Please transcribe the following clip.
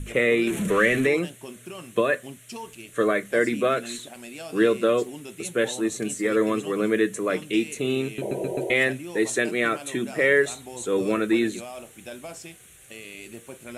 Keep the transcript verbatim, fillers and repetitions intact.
K branding, but for like thirty bucks, real dope, especially since the other ones were limited to like eighteen. And they sent me out two pairs, so one of these